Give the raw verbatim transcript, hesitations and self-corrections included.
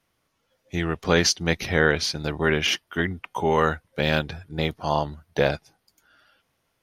He replaced Mick Harris in the British grindcore band Napalm Death.